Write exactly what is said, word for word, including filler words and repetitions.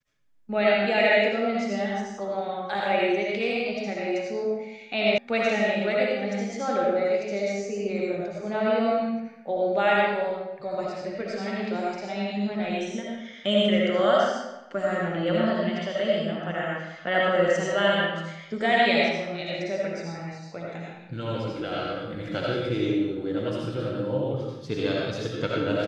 Bueno, y ahora que tú lo mencionas, como a raíz de que estarías tú en pues también puede que tú no estés solo, puede que estés, si de pronto fue un avión o un barco con bastantes personas y todas están ahí mismo en la isla, entre todas, pues armaríamos alguna estrategia, ¿no? Para, para poder salvarnos. ¿Tú qué harías con el resto de personas? Cuéntame. No, sí, claro. En el caso de que hubiera más personas, no, sería espectacular.